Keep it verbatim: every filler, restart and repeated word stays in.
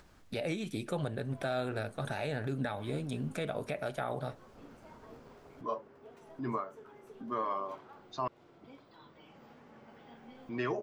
Dạ ý chỉ có mình Inter là có thể là đương đầu với những cái đội khác ở châu Âu thôi. Vâng, nhưng mà uh, sau nếu